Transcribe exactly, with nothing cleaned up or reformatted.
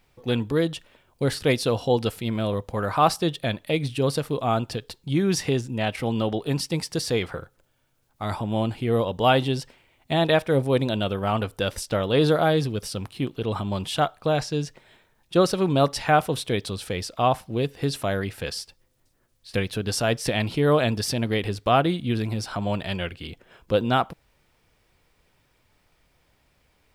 Brooklyn Bridge, where Straizo holds a female reporter hostage and eggs Josefu on to t- use his natural noble instincts to save her. Our Hamon hero obliges, and after avoiding another round of Death Star laser eyes with some cute little Hamon shot glasses, Josefu melts half of Straizo's face off with his fiery fist. Straizo decides to end Hiro and disintegrate his body using his Hamon energy, but not